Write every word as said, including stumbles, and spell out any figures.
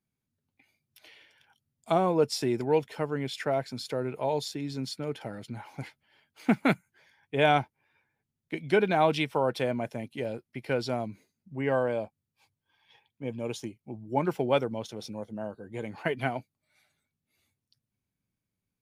Oh, let's see. The world covering its tracks and started all-season snow tires now. Yeah. Good good analogy for our team, I think, yeah, because, um, we are, uh may have noticed the wonderful weather most of us in North America are getting right now.